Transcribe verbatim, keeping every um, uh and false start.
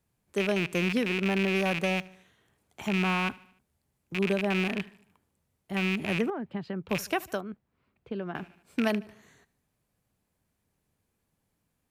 det var inte en jul, men vi hade hemma goda vänner. En, ja, det var kanske en påskafton till och med. Men